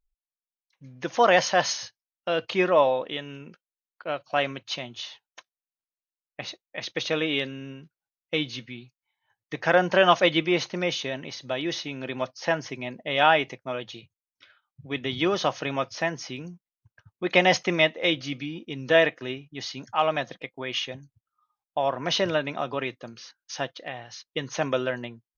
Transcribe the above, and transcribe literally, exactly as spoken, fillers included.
the forest has a key role in uh, climate change, especially in A G B. The current trend of A G B estimation is by using remote sensing and A I technology. With the use of remote sensing, we can estimate A G B indirectly using allometric equation or machine learning algorithms such as ensemble learning.